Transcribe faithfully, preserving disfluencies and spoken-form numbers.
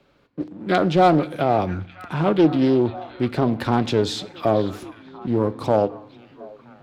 Now, John, um, how did you become conscious of your cult